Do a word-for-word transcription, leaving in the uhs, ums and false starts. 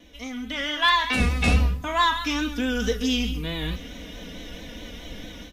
In daylight, rocking through the evening.